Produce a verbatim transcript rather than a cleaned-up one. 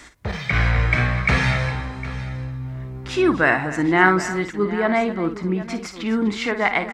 Cuba has announced that it will be unable to meet its June sugar export